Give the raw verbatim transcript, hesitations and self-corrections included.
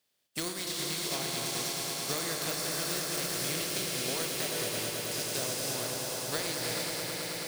You're reaching a new audience. Grow your customer list and community more effectively to sell more. Ready now.